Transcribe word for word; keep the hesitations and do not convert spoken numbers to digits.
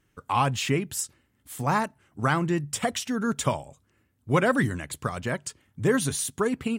Odd shapes, flat, rounded, textured, or tall. Whatever your next project, there's a spray paint